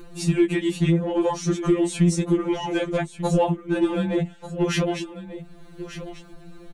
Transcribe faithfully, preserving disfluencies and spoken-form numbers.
Si le qualifié, en revanche, ce que l'on suit, c'est que le monde n'a pas croit, l'année en année, on change, on change.